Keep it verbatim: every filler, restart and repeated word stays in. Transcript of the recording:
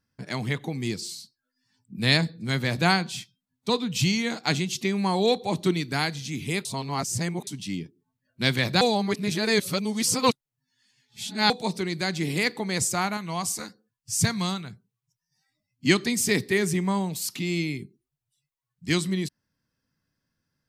é um recomeço, né? Não é verdade? Todo dia a gente tem uma oportunidade de recomeçar no assembleia do dia. Não é verdade? A oportunidade de recomeçar a nossa semana. E eu tenho certeza, irmãos, que Deus ministrou